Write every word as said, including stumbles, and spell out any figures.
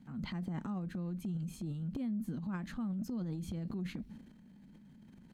他在澳洲进行电子化创作的一些故事。